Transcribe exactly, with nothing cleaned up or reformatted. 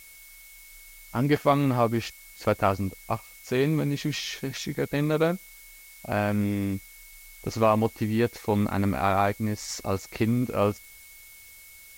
Angefangen habe ich zweitausendachtzehn, wenn ich mich richtig erinnere. Ähm, das war motiviert von einem Ereignis als Kind, als